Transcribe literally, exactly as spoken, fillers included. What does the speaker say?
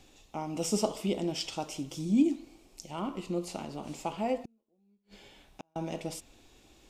Ähm, das ist auch wie eine Strategie. Ja, ich nutze also ein Verhalten, um ähm, etwas